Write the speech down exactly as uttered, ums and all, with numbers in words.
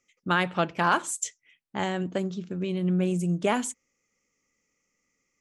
my podcast. Um, thank you for being an amazing guest.